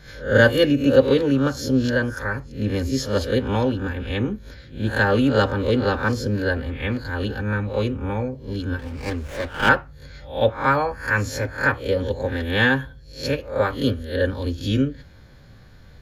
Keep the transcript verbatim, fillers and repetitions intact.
Beratnya di tiga koma lima sembilan karat, dimensi sebelas koma nol lima milimeter dikali delapan koma delapan sembilan milimeter kali enam koma nol lima milimeter. Fat opal Hansekat ya untuk komennya. Cek kuatin dan origin